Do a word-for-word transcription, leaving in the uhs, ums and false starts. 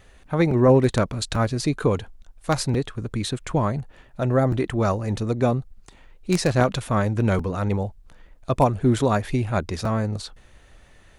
Having rolled it up as tight as he could, fastened it with a piece of twine, and rammed it well into the gun, he set out to find the noble animal, upon whose life he had designs.